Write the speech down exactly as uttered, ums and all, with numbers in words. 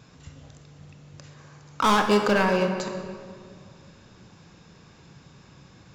а играет